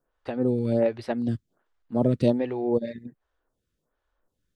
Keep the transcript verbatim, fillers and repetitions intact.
تعمله آه، بسمنة، مرة تعمله.